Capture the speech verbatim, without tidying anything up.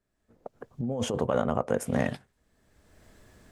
猛暑とかじゃなかったですね。